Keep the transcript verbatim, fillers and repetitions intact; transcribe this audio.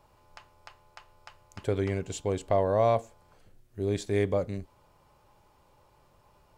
until the unit displays power off. Release the A button.